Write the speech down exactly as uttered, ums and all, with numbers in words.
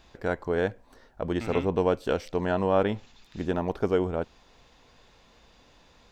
taká ako je a bude sa mm-hmm. rozhodovať až v tom januári, kde nám odchádzajú hrať.